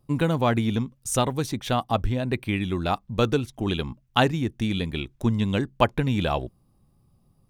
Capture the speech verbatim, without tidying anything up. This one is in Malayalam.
അങ്കണവാടിയിലും സർവശിക്ഷ അഭിയാന്റെ കീഴിലുള്ള ബദൽ സ്കൂളിലും അരി എത്തിയില്ലെങ്കിൽ കുഞ്ഞുങ്ങൾ പട്ടിണിയിലാവും